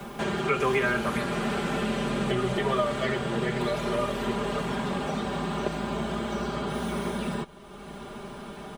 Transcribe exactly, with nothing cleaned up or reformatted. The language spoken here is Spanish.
Pero tengo que ir a ver también. El último, la verdad, que tendría que me hacer ahora.